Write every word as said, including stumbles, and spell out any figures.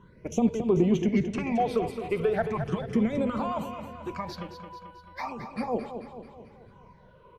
But some people, they used to eat ten morsels. If they have to drop to nine and a half, they can't sleep. How? How?